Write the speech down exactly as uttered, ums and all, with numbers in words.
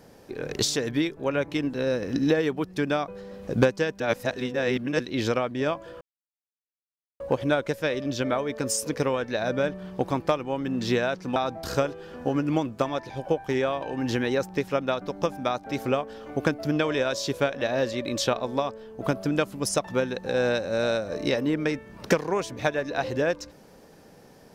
الشعبي، ولكن لا يبتنا بتاتا فعلنا من الإجرامية. وحنا كفاعلين جمعوي كنستنكروا هذا العمل وكنطالبوا من جهات المدخل ومن المنظمات الحقوقيه ومن جمعيات الطفله انها توقف مع الطفله، وكنتمناو لها الشفاء العاجل ان شاء الله، وكنتمناو في المستقبل يعني ما يتكرروش بحال هذه الاحداث.